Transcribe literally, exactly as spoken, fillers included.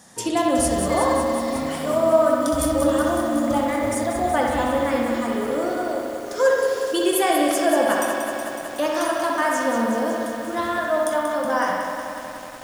थिलाल' सोरो? आयो निजे बहाबो उन्दुलाना नोंसोरो मबाइलफ्रावनो नायनो हायो। थोर बिदि जायो सोरबा एगार'था बाजियावनो